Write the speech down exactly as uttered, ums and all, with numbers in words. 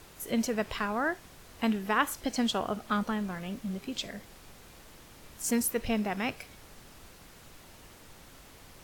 into the power and vast potential of online learning in the future. Since the pandemic,